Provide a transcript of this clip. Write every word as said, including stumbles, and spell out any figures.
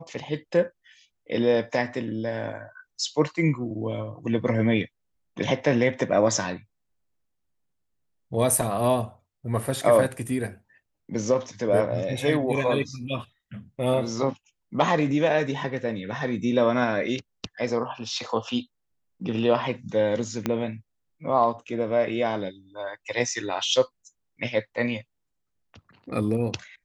في الحته اللي بتاعت السبورتنج والابراهيميه، الحته اللي هي بتبقى واسعه دي. واسعة اه وما فيهاش اه كافيهات كتيرة. بالظبط، بتبقى ما فيهاش حاجة هو كتيرة عليك خالص. من البحر. اه بالظبط. بحري دي بقى دي حاجه تانية. بحري دي لو انا ايه عايز اروح للشيخ وفيق، جيب لي واحد رز بلبن، واقعد كده بقى ايه على الكراسي اللي على الشط الناحيه التانية. الله.